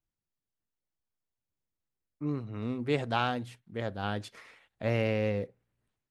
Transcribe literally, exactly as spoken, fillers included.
Uhum, verdade, verdade. É,